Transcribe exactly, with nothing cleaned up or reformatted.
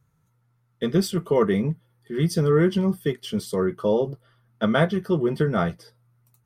In this recording, he reads an original fiction story called "A Magical Winter Night".